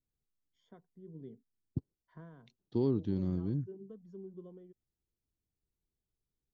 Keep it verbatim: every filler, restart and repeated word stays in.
Şak diye bulayım. Ha. Doğru diyorsun Bunu abi. yazdığımda bizim uygulamayı